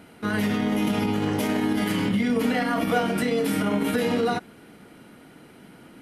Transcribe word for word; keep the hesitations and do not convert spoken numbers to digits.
You never did something like